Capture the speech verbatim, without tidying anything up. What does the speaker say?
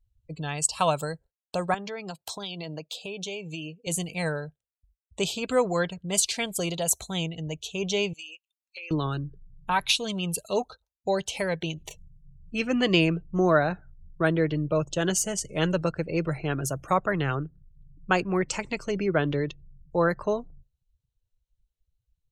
recognized, however, the rendering of plain in the K J V is an error. The Hebrew word mistranslated as plain in the K J V, Elon, actually means oak or terebinth. Even the name Moreh, rendered in both Genesis and the Book of Abraham as a proper noun, might more technically be rendered oracle,